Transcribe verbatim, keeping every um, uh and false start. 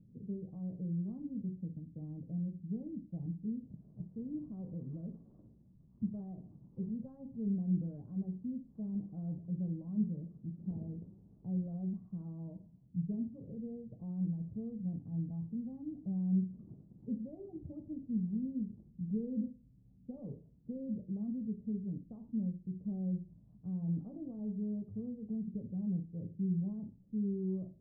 They are a laundry detergent brand, and it's very fancy. I'll show you how it looks. But if you guys remember, I'm a huge fan of the Laundress because I love how gentle it is on my clothes when I'm washing them. And it's very important to use good soap, good laundry detergent softeners, because um, otherwise your clothes are going to get damaged. So if you want to